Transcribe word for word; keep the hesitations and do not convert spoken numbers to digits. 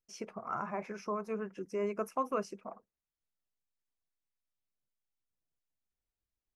系统啊，还是说就是直接一个操作系统？